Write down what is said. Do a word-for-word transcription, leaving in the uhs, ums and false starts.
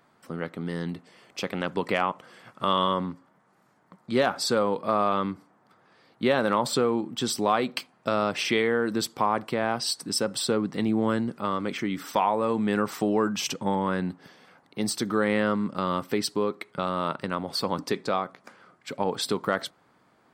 Definitely recommend checking that book out. Um, yeah, so, um, yeah, then also just like, uh, share this podcast, this episode with anyone. Uh, make sure you follow Men Are Forged on Instagram, uh, Facebook, uh, and I'm also on TikTok, which always still cracks